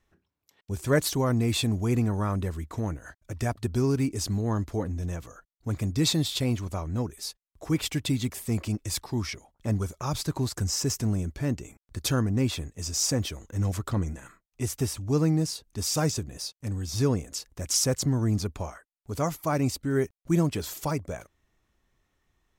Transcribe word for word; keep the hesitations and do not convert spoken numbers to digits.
With threats to our nation waiting around every corner, adaptability is more important than ever. When conditions change without notice, quick strategic thinking is crucial. And with obstacles consistently impending, determination is essential in overcoming them. It's this willingness, decisiveness, and resilience that sets Marines apart. With our fighting spirit, we don't just fight battles.